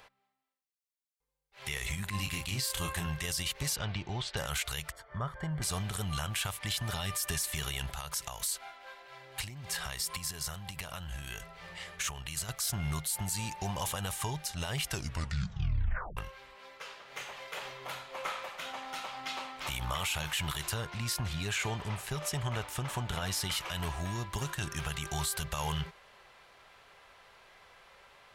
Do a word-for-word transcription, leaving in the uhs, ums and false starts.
Der hügelige Geestrücken, der sich bis an die Oster erstreckt, macht den besonderen landschaftlichen Reiz des Ferienparks aus. Klint heißt diese sandige Anhöhe. Schon die Sachsen nutzten sie, um auf einer Furt leichter über die Die Marschalkschen Ritter ließen hier schon um vierzehnhundertfünfunddreißig eine hohe Brücke über die Oste bauen,